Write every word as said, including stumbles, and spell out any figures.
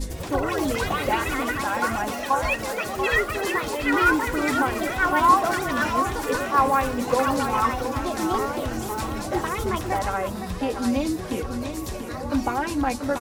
Sorry, that inside my heart. My heart is how I am going out that I'm getting into. Combine my